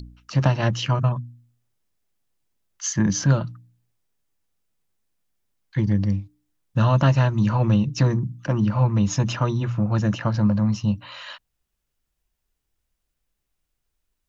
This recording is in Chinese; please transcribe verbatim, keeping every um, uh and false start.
叫大家挑到紫色。对对对，然后大家以后每就以后每次挑衣服或者挑什么东西，